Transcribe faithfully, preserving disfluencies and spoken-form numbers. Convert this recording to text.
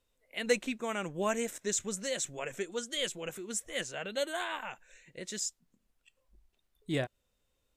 And they keep going on, what if this was this? What if it was this? What if it was this? Da, da, da, da. It just... Yeah.